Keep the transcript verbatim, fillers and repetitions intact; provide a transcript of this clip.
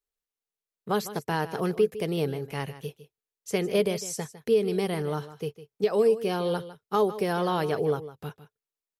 Vastapäätä on pitkä niemenkärki. Sen edessä pieni merenlahti ja oikealla aukeaa laaja ulappa.